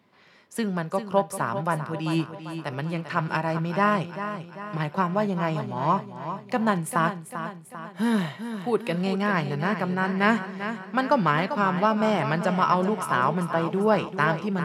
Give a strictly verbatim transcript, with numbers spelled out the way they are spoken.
ซึ่งมันก็ครบสามวันพอดีแต่มันยังทำอะไรไม่ได้หมายความว่ายังไงหมอกำนันซักพูดกันง่ายๆนะนะกำนันนะมันก็หมายความว่าแม่มันจะมาเอาลูกสาวมันไปด้วยตามที่มัน